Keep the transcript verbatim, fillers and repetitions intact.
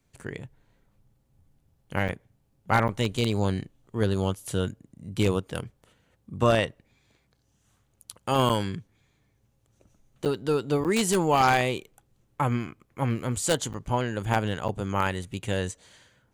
Korea. Alright. I don't think anyone really wants to deal with them. But um the the the reason why I'm I'm I'm such a proponent of having an open mind is because